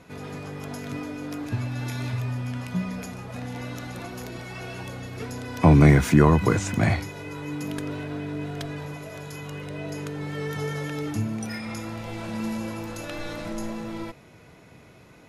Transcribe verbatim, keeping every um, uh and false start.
Only if you're with me.